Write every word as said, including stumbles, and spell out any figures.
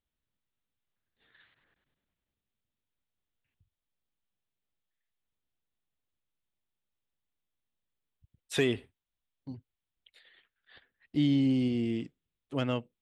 Sí. Y bueno.